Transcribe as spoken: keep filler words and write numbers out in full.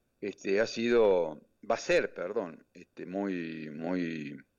este, ha sido, va a ser, perdón, este, muy, muy